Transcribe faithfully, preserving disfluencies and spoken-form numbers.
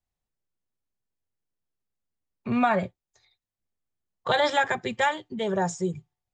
Vale. ¿Cuál es la capital de Brasil?